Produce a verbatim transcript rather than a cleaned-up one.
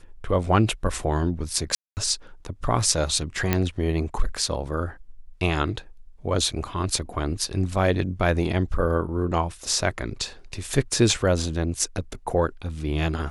to have once performed with success the process of transmuting quicksilver, and was in consequence invited by the Emperor Rudolf the Second to fix his residence at the court of Vienna.